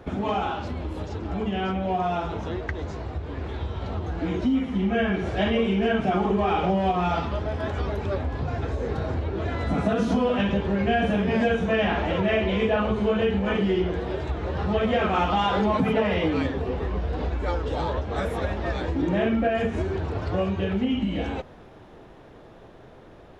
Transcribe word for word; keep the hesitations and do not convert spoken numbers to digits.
Wa Munyamoa the chief imams, any imams are more successful entrepreneurs and businessmen, and then you need to go to Wadi, Moya Baba, Mopi, members from the media.